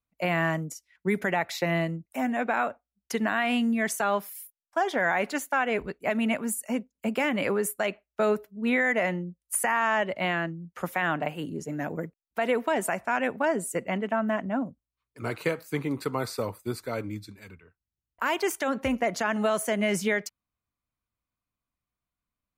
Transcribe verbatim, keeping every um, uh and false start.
and reproduction and about denying yourself pleasure. I just thought it was, I mean, it was, it, again, it was like both weird and sad and profound. I hate using that word, but it was, I thought it was, it ended on that note. And I kept thinking to myself, this guy needs an editor. I just don't think that John Wilson is your